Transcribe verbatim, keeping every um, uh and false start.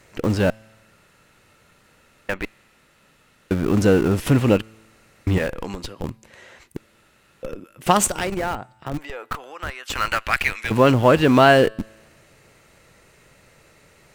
unser unser fünfhundert hier um uns herum. Fast ein Jahr haben wir Corona jetzt schon an der Backe und wir wollen heute mal